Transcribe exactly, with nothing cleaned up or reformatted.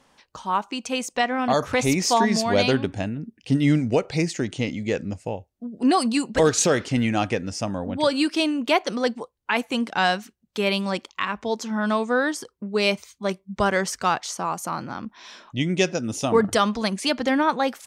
Coffee tastes better on Are a crisp fall morning. Are pastries weather dependent? Can you? What pastry can't you get in the fall? No, you. But, or sorry, can you not get in the summer or winter? Well, you can get them. Like I think of getting like apple turnovers with like butterscotch sauce on them. You can get that in the summer. Or dumplings. Yeah, but they're not like